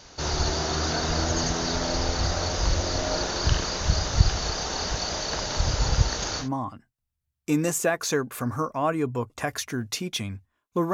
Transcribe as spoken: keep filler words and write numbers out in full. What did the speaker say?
Mon. In this excerpt from her audiobook Textured Teaching,